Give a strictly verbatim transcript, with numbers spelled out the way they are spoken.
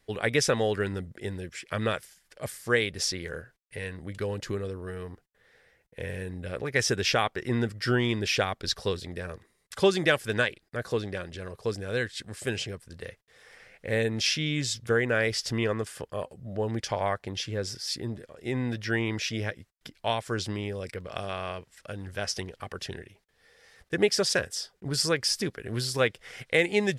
I guess I'm older in the, in the, I'm not afraid to see her. And we go into another room. And uh, like I said, the shop, in the dream, the shop is closing down. Closing down for the night, not closing down in general, closing down. They're, we're finishing up for the day. And she's very nice to me on the uh, when we talk, and she has, in, in the dream, she ha- offers me like a uh, an investing opportunity. That makes no sense. It was like stupid. It was like, and in the